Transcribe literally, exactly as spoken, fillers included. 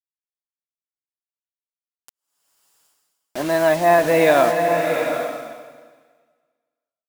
And then I have a, uh,